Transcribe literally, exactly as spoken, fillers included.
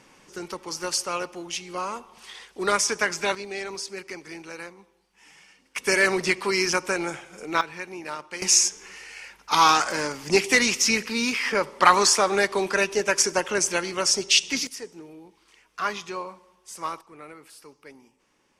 tento pozdrav stále používá. U nás se tak zdravíme jenom s Mirkem Grindlerem, kterému děkuji za ten nádherný nápis. A v některých církvích, pravoslavné konkrétně, tak se takhle zdraví vlastně čtyřicet dnů až do svátku na nebevstoupení.